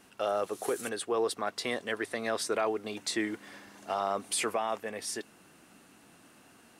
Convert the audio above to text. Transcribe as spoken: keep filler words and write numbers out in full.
of equipment as well as my tent and everything else that I would need to um, survive in a situation.